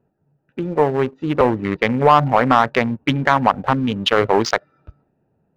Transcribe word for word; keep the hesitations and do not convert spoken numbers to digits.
邊個會知道愉景灣海馬徑邊間雲吞麵最好食